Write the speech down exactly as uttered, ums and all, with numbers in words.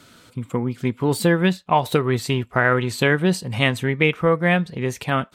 Looking for weekly pool service? Also receive priority service, enhanced rebate programs, a discount